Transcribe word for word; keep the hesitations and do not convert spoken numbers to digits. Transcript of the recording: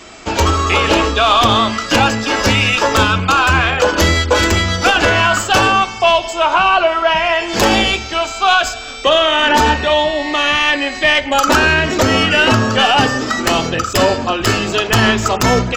Feeling dumb just to read my mind. But now some folks are holler and make a fuss, but I don't mind. In fact, my mind's made up, 'cause nothing so pleasing as smoking